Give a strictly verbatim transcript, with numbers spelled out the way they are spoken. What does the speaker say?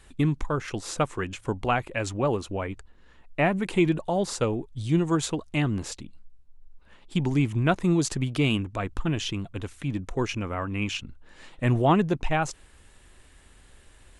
impartial suffrage for black as well as white, advocated also universal amnesty. He believed nothing was to be gained by punishing a defeated portion of our nation, and wanted the past